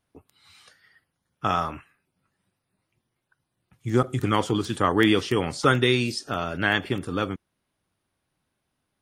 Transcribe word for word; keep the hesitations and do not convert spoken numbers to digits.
Um, you, you can also listen to our radio show on Sundays, uh, nine p.m. to eleven